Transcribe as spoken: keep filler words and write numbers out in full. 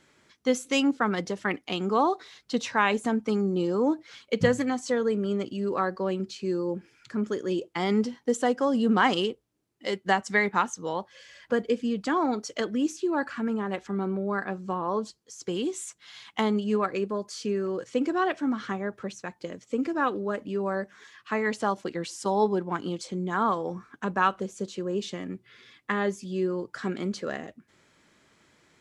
this thing from a different angle, to try something new. It doesn't necessarily mean that you are going to completely end the cycle. You might. It, that's very possible. But if you don't, at least you are coming at it from a more evolved space, and you are able to think about it from a higher perspective. Think about what your higher self, what your soul would want you to know about this situation as you come into it.